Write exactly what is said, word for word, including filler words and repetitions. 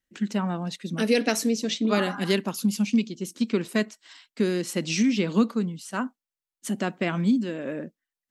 plus le terme avant, excuse-moi. Un viol par soumission chimique. Voilà, un viol par soumission chimique qui t'explique que le fait que cette juge ait reconnu ça, ça t'a permis de,